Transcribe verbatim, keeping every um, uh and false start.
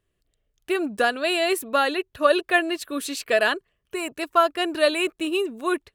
تم دۄنوے ٲسۍ بالہِ ٹھۄل کڑنٕچ کوٗشش کران تہٕ اتفاقن رلییہ تہنٛدۍ وُٹھۍ۔